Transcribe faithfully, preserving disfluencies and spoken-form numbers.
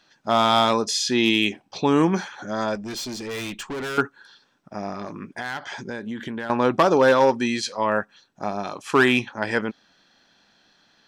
Uh, let's see, Plume. Uh, this is a Twitter um, app that you can download. By the way, all of these are uh, free. I haven't